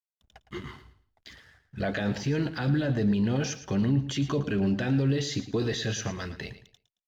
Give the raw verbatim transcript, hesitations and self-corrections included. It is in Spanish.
La canción habla de Minogue con un chico preguntándole si puede ser su amante.